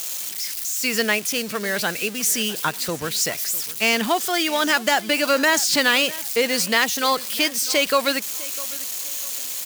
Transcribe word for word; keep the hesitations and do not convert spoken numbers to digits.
Season nineteen premieres on A B C October sixth. And hopefully you won't have that big of a mess tonight. It is National Kids Take Over the...